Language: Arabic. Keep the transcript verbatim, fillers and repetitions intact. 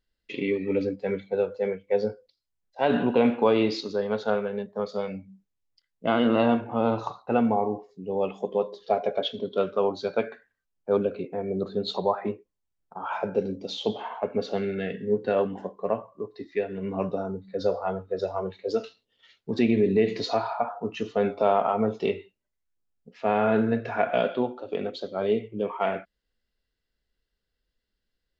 إيه، ولازم تعمل كذا وتعمل كذا. ساعات بيقولوا كلام كويس، وزي مثلا إن أنت مثلا يعني آه، كلام معروف اللي هو الخطوات بتاعتك عشان تبدأ تطور ذاتك. هيقول لك إيه، اعمل روتين صباحي. حدد أنت الصبح، هات مثلا نوتة أو مفكرة واكتب فيها إن النهاردة هعمل كذا وهعمل كذا وهعمل كذا. وتيجي بالليل تصحح وتشوف أنت عملت إيه. فاللي أنت حققته كافئ نفسك عليه، اللي ما